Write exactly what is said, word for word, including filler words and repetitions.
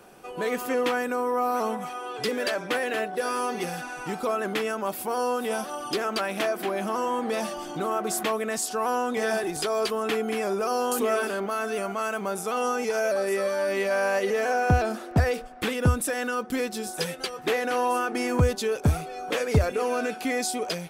Make it feel right, no wrong. Give me that brain, that dumb, yeah. You calling me on my phone, yeah. Yeah, I'm like halfway home, yeah. Know I be smoking that strong, yeah. These hoes won't leave me alone, yeah. Swearing minds in your mind in my zone, yeah, yeah, yeah, yeah. Hey, please don't take no pictures, ay. They know I be with you, ay. Baby, I don't wanna kiss you, ay.